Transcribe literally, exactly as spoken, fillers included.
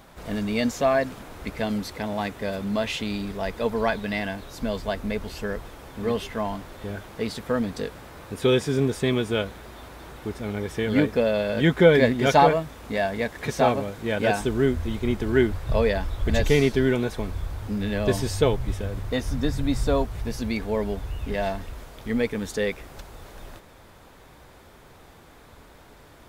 and then the inside becomes kind of like a mushy, like overripe banana. It smells like maple syrup, real strong. Yeah. They used to ferment it. And so this isn't the same as a, which I'm not gonna say it right. Yucca. Yucca. Cassava. Yeah, yucca cassava. cassava. Yeah, that's yeah. the root. That you can eat the root. Oh yeah. But you can't eat the root on this one. No. This is soap, you said. This this would be soap. This would be horrible. Yeah, you're making a mistake.